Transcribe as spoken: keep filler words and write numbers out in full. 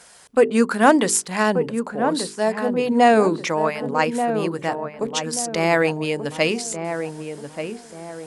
But you can understand, but you of can course, understand. There can be no joy in life for me with that butcher staring me in the face.